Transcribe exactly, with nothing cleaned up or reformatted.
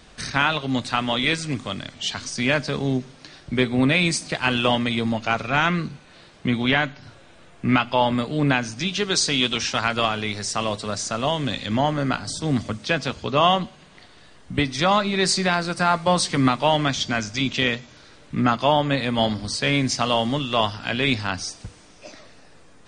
خلق متمایز میکنه. شخصیت او به گونه‌ای است که علامه مقرم میگوید مقام او نزدیک به سید الشهدا علیه السلام، امام معصوم حجت خدا. به جایی رسیده حضرت عباس که مقامش نزدیک مقام امام حسین سلام الله علیه است.